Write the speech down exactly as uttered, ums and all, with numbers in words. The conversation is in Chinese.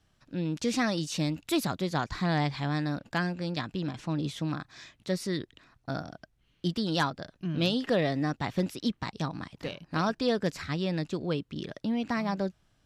嗯，就像以前最早最早他来台湾呢，刚刚跟你讲必买凤梨酥嘛，这是呃一定要的，嗯、每一个人呢百分之一百要买的。对。然后第二个茶叶呢就未必了，因为大家都